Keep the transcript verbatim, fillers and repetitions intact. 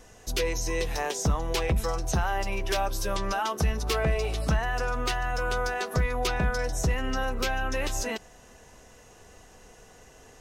Space, it has some weight, from tiny drops to mountains great. Matter, matter everywhere, it's in the ground, it's in